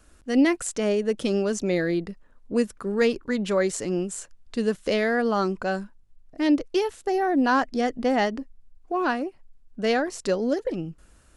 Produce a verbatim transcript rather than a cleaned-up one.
The next day the king was married, with great rejoicings, to the fair Lanka, and if they are not yet dead, why, they are still living.